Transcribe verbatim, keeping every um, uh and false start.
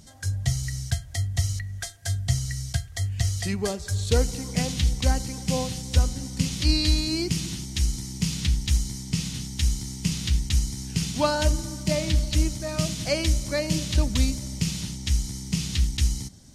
She was searching and scratching for something to eat. One day she found eight grains of wheat.